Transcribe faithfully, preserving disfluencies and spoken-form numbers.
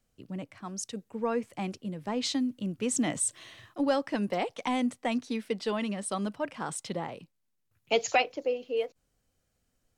when it comes to growth and innovation in business. Welcome, Beck, and thank you for joining us on the podcast today. It's great to be here.